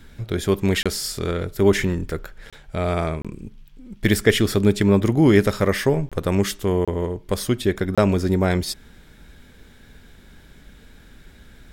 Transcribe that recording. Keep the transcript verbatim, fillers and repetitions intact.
То есть вот мы сейчас, ты очень так перескочил с одной темы на другую, и это хорошо, потому что, по сути, когда мы занимаемся